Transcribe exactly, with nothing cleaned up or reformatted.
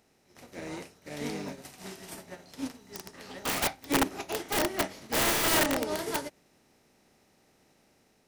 Kayak kayak.